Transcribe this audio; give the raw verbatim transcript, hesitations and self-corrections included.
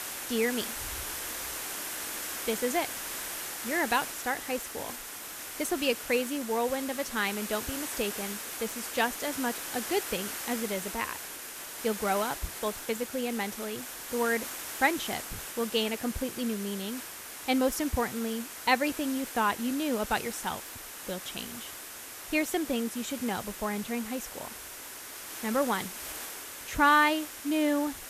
Dear me. This is it. You're about to start high school. This will be a crazy whirlwind of a time, and don't be mistaken, this is just as much a good thing as it is a bad. You'll grow up, both physically and mentally. The word friendship will gain a completely new meaning, and most importantly, everything you thought you knew about yourself will change. Here's some things you should know before entering high school. Number one, try new